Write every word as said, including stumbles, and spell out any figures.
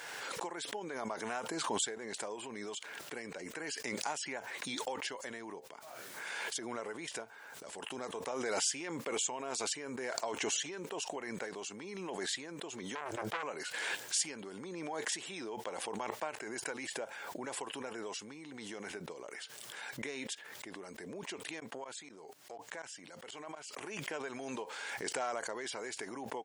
Corresponden a magnates con sede en Estados Unidos, treinta y tres en Asia y ocho en Europa. Según la revista, la fortuna total de las cien personas asciende a ochocientos cuarenta y dos mil novecientos millones de dólares, siendo el mínimo exigido para formar parte de esta lista una fortuna de dos mil millones de dólares. Gates, que durante mucho tiempo ha sido o casi la persona más rica del mundo, está a la cabeza de este grupo